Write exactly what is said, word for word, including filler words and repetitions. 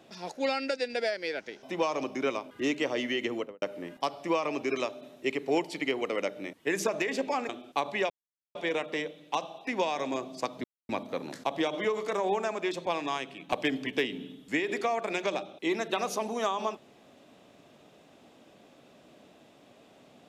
හකුලන්න දෙන්න බෑ මේ රටේ. අත්තිවාරම දිරලා ඒකේ හයිවේ ගෙවුවට වැඩක් නෑ. අත්තිවාරම දිරලා ඒකේ පෝට් සිටි ගෙවුවට වැඩක් නෑ. ඒ නිසා දේශපාලන අපි අපේ රටේ අත්තිවාරම ශක්තිමත් කරනවා. අපි අභියෝග කරන ඕනෑම දේශපාලන නායකයෙක් අපෙන් පිටින් වේදිකාවට නැගලා එන ජන සමූහය ආමන්ත්‍රණය